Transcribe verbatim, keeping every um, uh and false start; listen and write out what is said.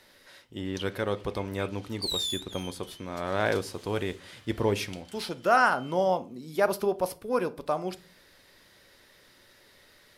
И Джек Керуак потом не одну книгу посвятит этому, собственно, Раю, Сатори и прочему. Слушай, да, но я бы с тобой поспорил, потому что